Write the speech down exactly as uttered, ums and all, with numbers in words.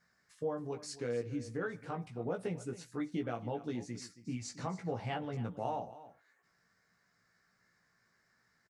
Form looks good. He's very comfortable. One of the things that's freaky about Mobley is he's, he's comfortable handling the ball.